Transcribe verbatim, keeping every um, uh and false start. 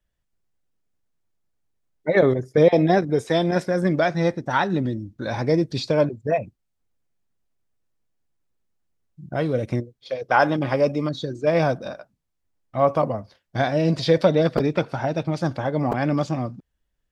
ايوه، بس هي الناس بس هي الناس لازم بقى هي تتعلم الحاجات دي بتشتغل ازاي. ايوه، لكن مش هتتعلم الحاجات دي ماشيه ازاي هت... اه طبعا. ه- انت شايفها اللي هي فادتك في حياتك مثلا في حاجه معينه مثلا؟